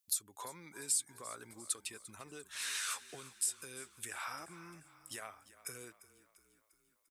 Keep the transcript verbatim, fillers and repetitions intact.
zu bekommen ist, überall im gut sortierten Handel. Und äh, wir haben, ja, äh,